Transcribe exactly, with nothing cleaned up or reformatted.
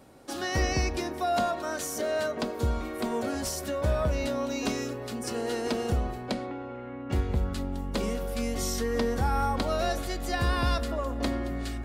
Making for myself for a story only you can tell. If you said I was to die for